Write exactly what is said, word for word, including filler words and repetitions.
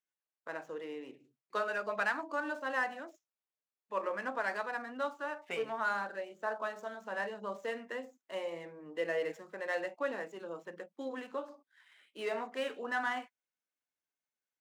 para sobrevivir. Cuando lo comparamos con los salarios, por lo menos para acá, para Mendoza, sí. fuimos a revisar cuáles son los salarios docentes eh, de la Dirección General de Escuelas, es decir, los docentes públicos, y vemos que una maestra